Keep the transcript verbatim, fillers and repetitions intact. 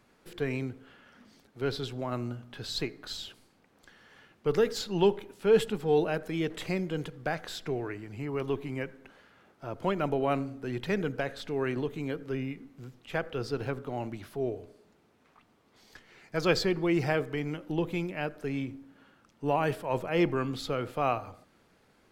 fifteen, verses one to six. But let's look first of all at the attendant backstory. And here we're looking at uh, point number one, the attendant backstory, looking at the, the chapters that have gone before. As I said, we have been looking at the life of Abram so far.